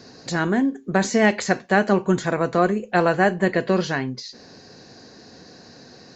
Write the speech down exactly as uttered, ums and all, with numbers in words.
Zaman va ser acceptat al conservatori a l'edat de catorze anys.